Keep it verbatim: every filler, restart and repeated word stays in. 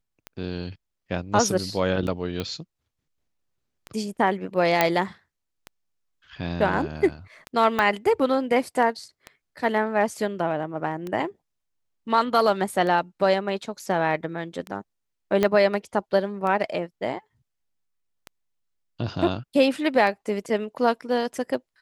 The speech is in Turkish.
Ee, Yani nasıl bir Hazır. boyayla boyuyorsun? Dijital bir boyayla şu an. He. Normalde bunun defter kalem versiyonu da var ama bende. Mandala mesela boyamayı çok severdim önceden. Öyle boyama kitaplarım var evde. Çok Aha. keyifli bir aktivite. Kulaklığı takıp